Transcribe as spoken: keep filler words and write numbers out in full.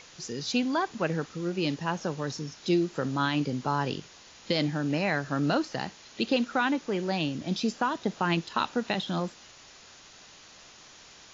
She loved what her Peruvian Paso horses do for mind and body. Then her mare, Hermosa, became chronically lame, and she sought to find top professionals